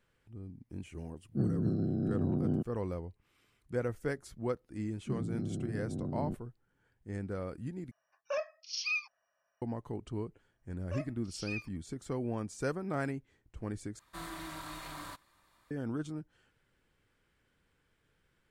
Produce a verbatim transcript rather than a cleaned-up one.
the insurance, whatever, mm-hmm. federal, at the federal level, that affects what the insurance mm-hmm. industry has to offer. And uh, you need to put my coat to it, and uh, he can do the same for you. six oh one, seven nine zero, two six Here in Richland.